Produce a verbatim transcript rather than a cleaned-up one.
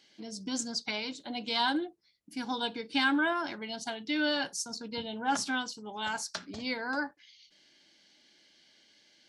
his business page. And again, if you hold up your camera, everybody knows how to do it. Since we did in restaurants for the last year,